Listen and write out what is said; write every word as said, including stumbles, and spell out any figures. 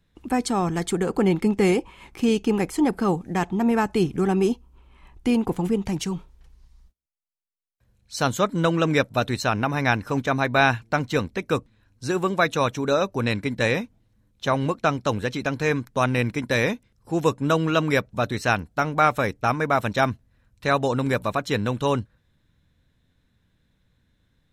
vai trò là trụ đỡ của nền kinh tế khi kim ngạch xuất nhập khẩu đạt năm mươi ba tỷ đô la Mỹ. Tin của phóng viên Thành Trung. Sản xuất nông lâm nghiệp và thủy sản năm hai không hai ba tăng trưởng tích cực, giữ vững vai trò trụ đỡ của nền kinh tế. Trong mức tăng tổng giá trị tăng thêm toàn nền kinh tế, khu vực nông lâm nghiệp và thủy sản tăng ba phẩy tám mươi ba phần trăm, theo Bộ Nông nghiệp và Phát triển Nông thôn.